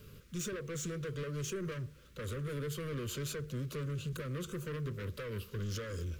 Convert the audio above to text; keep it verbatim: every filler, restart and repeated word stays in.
Dice la presidenta Claudia Sheinbaum, tras el regreso de los seis activistas mexicanos que fueron deportados por Israel.